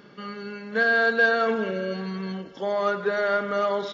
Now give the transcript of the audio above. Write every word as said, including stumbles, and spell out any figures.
لَهُمْ قَدَمَ